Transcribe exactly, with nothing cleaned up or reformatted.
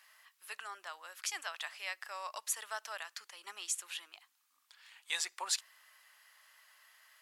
wyglądał w księdza oczach jako obserwatora tutaj na miejscu w Rzymie? Język polski